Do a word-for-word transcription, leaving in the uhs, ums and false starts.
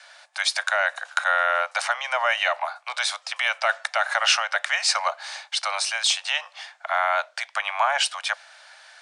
То есть такая, как э, дофаминовая яма. Ну, то есть вот тебе так, так хорошо и так весело, что на следующий день э, ты понимаешь, что у тебя